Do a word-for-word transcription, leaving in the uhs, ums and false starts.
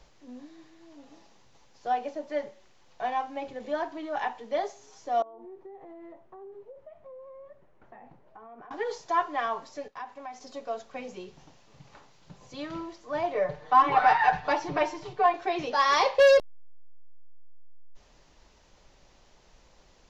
So I guess that's it. And I'll be making a vlog video after this. So um, I'm gonna stop now since after my sister goes crazy. See you later. Bye. My, my, my sister's going crazy. Bye.